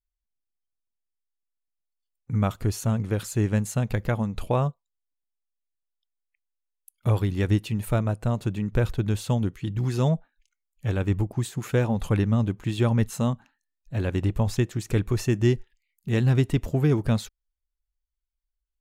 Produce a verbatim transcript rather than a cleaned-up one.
Marc cinq, versets vingt-cinq à quarante-trois. Or il y avait une femme atteinte d'une perte de sang depuis douze ans. Elle avait beaucoup souffert entre les mains de plusieurs médecins. Elle avait dépensé tout ce qu'elle possédait, et elle n'avait éprouvé aucun